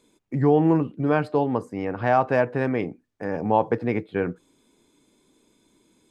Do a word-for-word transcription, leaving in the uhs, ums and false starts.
yoğunluğunuz üniversite olmasın yani. Hayatı ertelemeyin. E, muhabbetine getiriyorum.